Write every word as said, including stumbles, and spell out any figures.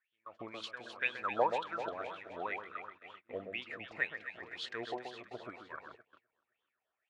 who needs to spend the most of his life awake, and be content with the stillborn sleep of freedom.